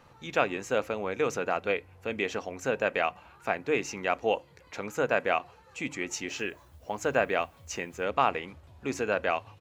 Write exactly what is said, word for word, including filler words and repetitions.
依照颜色分为六色大队，分别是红色代表反对新压迫，橙色代表拒绝歧视，黄色代表谴责霸凌，绿色代表